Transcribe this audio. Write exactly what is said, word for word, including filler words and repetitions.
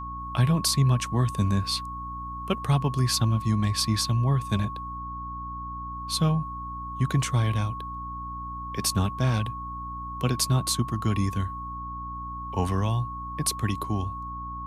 I don't see much worth in this, but probably some of you may see some worth in it. So, you can try it out. It's not bad, but it's not super good either. Overall, it's pretty cool.